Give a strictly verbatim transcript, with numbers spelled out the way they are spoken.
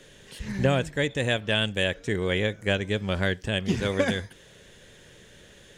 No, it's great to have Don back, too. I got to give him a hard time. He's over there